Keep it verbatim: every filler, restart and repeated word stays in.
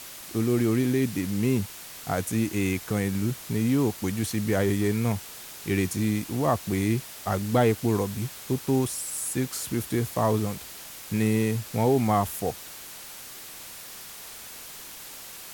olórí orílẹ̀-èdè míì àti èèkàn ìlú ni yóò péjú síbi ayẹyẹ náà. Ìrètí wà pé àgbá epo rọ̀bì tó tó six hundred fifty thousand ni wọ́n ó máa fọ̀